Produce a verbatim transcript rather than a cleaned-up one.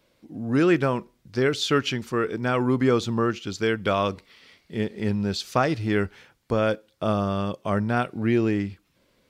really don't, they're searching for, now Rubio's emerged as their dog in, in this fight here, but uh, are not really